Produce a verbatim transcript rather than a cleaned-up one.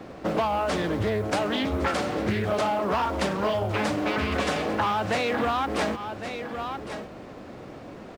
Bar in a gay Paris, people are rock and roll. Are they rockin'? Are they rockin'?